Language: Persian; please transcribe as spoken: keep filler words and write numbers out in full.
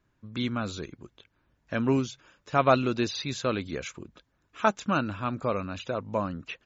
بی‌مزه‌ای بود. امروز تولد سی سالگیش بود. حتما همکارانش در بانک